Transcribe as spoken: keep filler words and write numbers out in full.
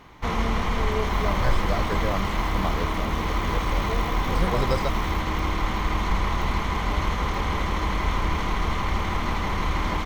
ماشي لا كده كده مش مشكلة مع القرش عشان بس كل ده سهل.